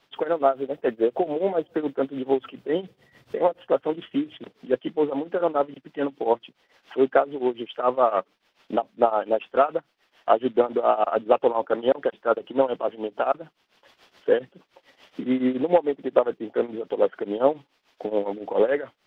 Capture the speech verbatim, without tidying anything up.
com a aeronave, né? Quer dizer, é comum, mas pelo tanto de voos que tem, é uma situação difícil. E aqui pousa muita aeronave de pequeno porte. Foi o caso hoje. Eu estava na, na, na estrada, ajudando a, a desatolar um caminhão, que a estrada aqui não é pavimentada, certo? E no momento que eu estava tentando desatolar esse caminhão com algum colega,